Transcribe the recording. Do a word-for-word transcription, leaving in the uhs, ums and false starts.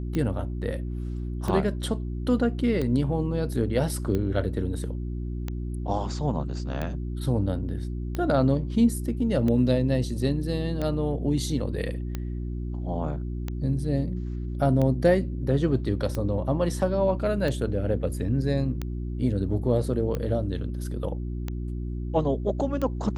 っていうのがあって、それがちょっとだけ日本のやつより安く売られてるんですよ。ああ、そうなんですね。そうなんです。ただあの品質的には問題ないし、全然あの美味しいので、はい、全然あの 大, 大丈夫っていうか、そのあんまり差が分からない人であれば全然いいので、僕はそれを選んでるんですけど。あのお米の形